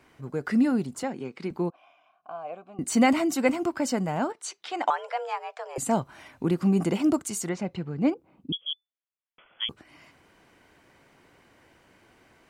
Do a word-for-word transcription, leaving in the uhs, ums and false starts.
뭐고요? 금요일이죠. 예, 그리고 아, 여러분 지난 한 주간 행복하셨나요? 치킨 언급량을 통해서 우리 국민들의 행복 지수를 살펴보는